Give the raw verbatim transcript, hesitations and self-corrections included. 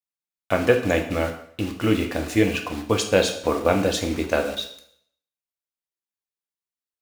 Undead Nightmare incluye canciones compuestas por bandas invitadas.